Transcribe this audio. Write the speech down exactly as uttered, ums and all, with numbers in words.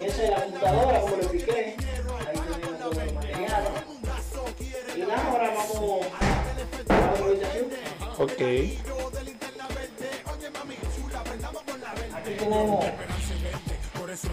Esa es la computadora, como lo expliqué. Ahí tenemos todos los materiales. Y nada, ahora vamos a la visualización. Ok. Aquí tenemos